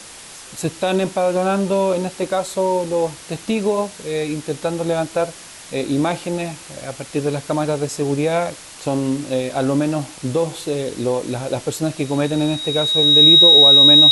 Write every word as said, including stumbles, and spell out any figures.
Se están empadronando, en este caso, los testigos, eh, intentando levantar eh, imágenes a partir de las cámaras de seguridad. Son eh, a lo menos dos eh, lo, las, las personas que cometen en este caso el delito, o a lo menos